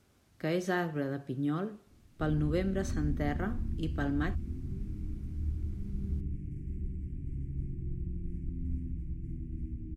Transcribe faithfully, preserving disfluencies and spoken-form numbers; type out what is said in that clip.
Que és arbre de pinyol, pel novembre s'enterra i pel maig